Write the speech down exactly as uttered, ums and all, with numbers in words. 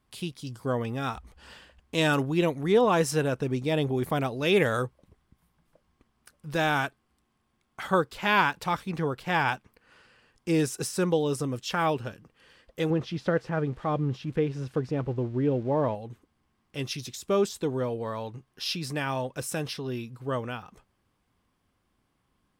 Kiki growing up. And we don't realize it at the beginning, but we find out later that her cat, talking to her cat, is a symbolism of childhood. And when she starts having problems, she faces, for example, the real world, and she's exposed to the real world, she's now essentially grown up.